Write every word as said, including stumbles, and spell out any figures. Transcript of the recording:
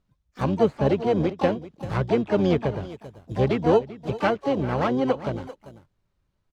ᱟᱢ ᱫᱚ ᱥᱟᱹᱨᱤᱜᱮ ᱢᱤᱫᱴᱟᱝ ᱵᱷᱟᱜᱮᱢ ᱠᱟᱹᱢᱤ ᱟᱠᱟᱫᱟ᱾ ᱜᱟᱹᱰᱤ ᱫᱚ ᱮᱠᱟᱞᱛᱮ ᱱᱟᱣᱟ ᱧᱮᱞᱚᱜ ᱠᱟᱱᱟ᱾